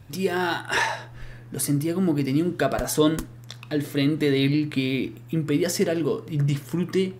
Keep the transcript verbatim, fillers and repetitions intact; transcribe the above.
Sentía, lo sentía como que tenía un caparazón al frente de él que impedía hacer algo, el disfrute